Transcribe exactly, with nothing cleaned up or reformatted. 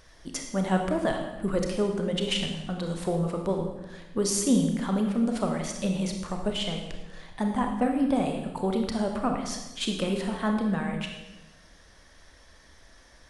when her brother, who had killed the magician under the form of a bull, was seen coming from the forest in his proper shape, and that very day, according to her promise, she gave her hand in marriage.